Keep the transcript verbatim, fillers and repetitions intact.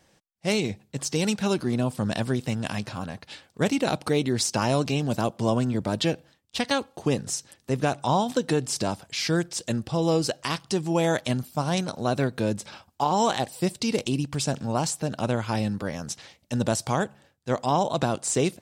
Hey, it's Danny Pellegrino from Everything Iconic. Ready to upgrade your style game without blowing your budget? Check out Quince. They've got all the good stuff, shirts and polos, activewear, and fine leather goods, all at fifty to eighty percent less than other high-end brands. And the best part? They're all about safe,